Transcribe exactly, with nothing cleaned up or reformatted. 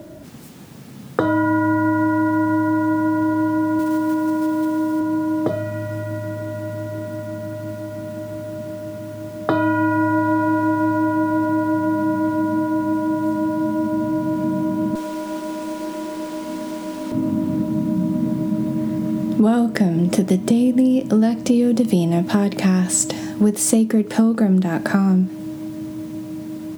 Welcome to the Daily Lectio Divina podcast with Sacred Pilgrim dot com.